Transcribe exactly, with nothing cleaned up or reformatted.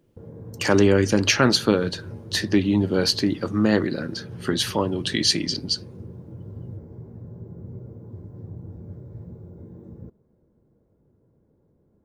Kallio then transferred to the University of Maryland for his final two seasons.